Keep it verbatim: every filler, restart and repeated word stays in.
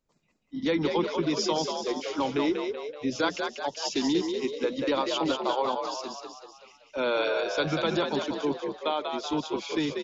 Il y a une recrudescence, il y a une flambée des actes antisémites et de la libération de la parole antisémite. Euh, ça ne veut pas dire qu'on ne se préoccupe pas des autres faits